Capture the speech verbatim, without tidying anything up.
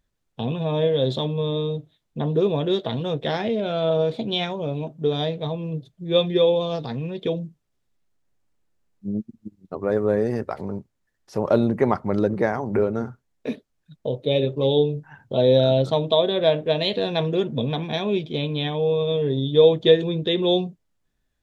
tặng nó thôi, rồi xong ờ, năm đứa mỗi đứa tặng nó một cái ờ, khác nhau rồi được rồi, còn không gom vô ờ, tặng nói chung. Ừ, hợp lý hợp lý, tặng mình xong in cái mặt mình lên cái áo mình đưa nó. Ok được luôn. Rồi ờ, xong tối đó ra ra nét đó, năm đứa bận năm áo y chang nhau, ờ, rồi vô chơi nguyên team luôn.